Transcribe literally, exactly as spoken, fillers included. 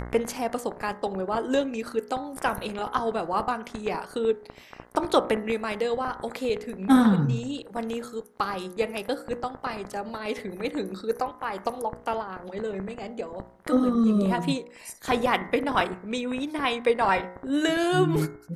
เป็นแชร์ประสบการณ์ตรงเลยว่าเรื่องนี้คือต้องจำเองแล้วเอาแบบว่าบางทีอ่ะคือต้องจดเป็น reminder ว่าโอเคถึงวันนี้วันนี้คือไปยังไงก็คือต้องไปจะไม่ถึงไม่ถึงคือต้องไปต้องล็อกตารางไว้เลยไม่งั้นเดี๋ยวก็เหมือนอย่างเงี้ยพี่ขยันไปหน่อยมีวินัยไปหน่อยลืม